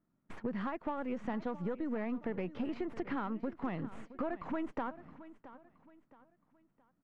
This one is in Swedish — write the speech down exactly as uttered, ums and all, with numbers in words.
With high-quality essentials you'll be wearing for vacations to come with Quince. Go to quince dot com.